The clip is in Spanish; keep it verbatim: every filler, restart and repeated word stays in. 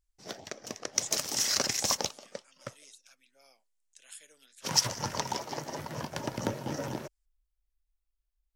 A Madrid, a Bilbao, trajeron el cambio.